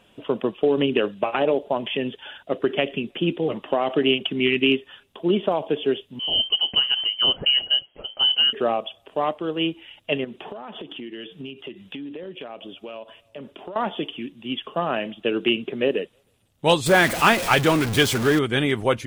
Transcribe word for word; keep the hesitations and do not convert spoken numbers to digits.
for performing their vital functions of protecting people and property in communities. Police officers jobs properly, and then prosecutors need to do their jobs as well and prosecute these crimes that are being committed. Well, Zach, I, I don't disagree with any of what you